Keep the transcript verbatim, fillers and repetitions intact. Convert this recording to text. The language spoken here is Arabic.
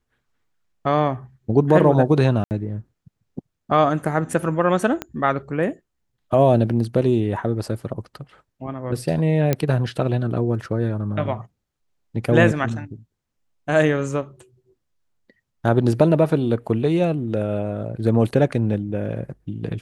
اه. موجود بره حلو ده. وموجود هنا عادي يعني. اه، انت حابب تسافر بره مثلا بعد الكليه؟ اه انا بالنسبه لي حابب اسافر اكتر. وانا بس برضه. يعني اكيد هنشتغل هنا الاول شويه على ما طبعا. نكون لازم الدنيا عشان. دي. ايوه بالظبط. أنا بالنسبه لنا بقى في الكليه ال- زي ما قلت لك ان ال- ال-